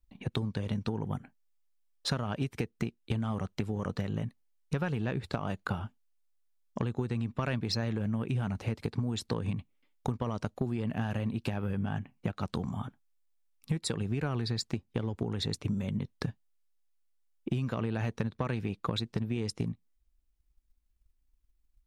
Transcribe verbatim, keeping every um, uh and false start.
ja tunteiden tulvan. Saraa itketti ja nauratti vuorotellen, ja välillä yhtä aikaa. Oli kuitenkin parempi säilyä nuo ihanat hetket muistoihin, kuin palata kuvien ääreen ikävöimään ja katumaan. Nyt se oli virallisesti ja lopullisesti mennyttä. Inka oli lähettänyt pari viikkoa sitten viestin,